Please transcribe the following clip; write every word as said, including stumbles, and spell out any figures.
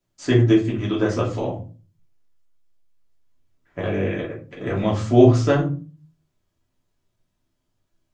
ser definido dessa forma. É, é uma força